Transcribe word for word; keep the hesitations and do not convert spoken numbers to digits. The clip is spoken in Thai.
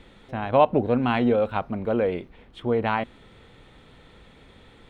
ใช่เพราะว่าปลูกต้นไม้เยอะครับมันก็เลยช่วยได้